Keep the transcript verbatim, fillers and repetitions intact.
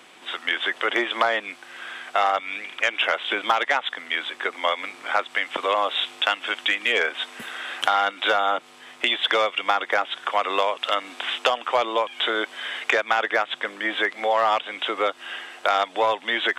of music, but his main um, interest is Madagascan music at the moment, has been for the last ten, fifteen years. And uh, he used to go over to Madagascar quite a lot, and done quite a lot to get Madagascan music more out into the um, world music